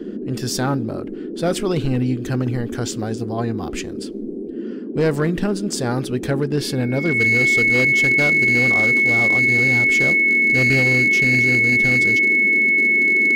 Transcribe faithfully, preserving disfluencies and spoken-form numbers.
into sound mode, so that's really handy. You can come in here and customize the volume options. We have ringtones and sounds. We covered this in another video, so go ahead and check that video and article out on Daily App Show. You'll be able to change your ringtones and